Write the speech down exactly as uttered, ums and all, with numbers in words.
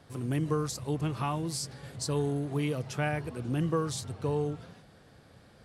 The members open house, so we attract the members to go